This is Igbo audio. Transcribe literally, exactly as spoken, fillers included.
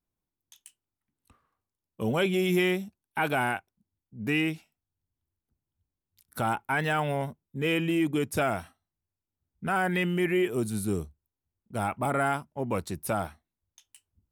O nweghị ihe a ga-dị ka anyanwụ n'eluigwe taa, naanị mmiri ozuzo ga-akpara ụbọchị taa.